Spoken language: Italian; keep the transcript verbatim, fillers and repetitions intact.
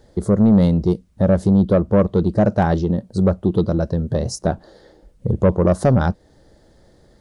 rifornimenti, era finito al porto di Cartagine, sbattuto dalla tempesta. Il popolo affamato